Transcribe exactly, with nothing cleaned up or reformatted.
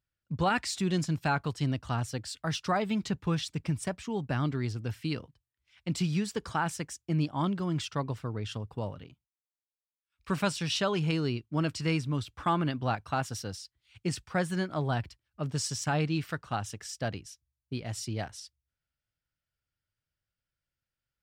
Black students and faculty in the classics are striving to push the conceptual boundaries of the field and to use the classics in the ongoing struggle for racial equality. Professor Shelley Haley, one of today's most prominent Black classicists, is president-elect of the Society for Classics Studies, the S C S.